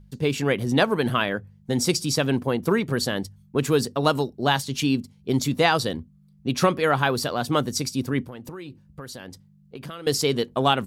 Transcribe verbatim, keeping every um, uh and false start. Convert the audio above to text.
participation rate has never been higher than sixty-seven point three percent, which was a level last achieved in two thousand. The Trump-era high was set last month at sixty-three point three percent. Economists say that a lot of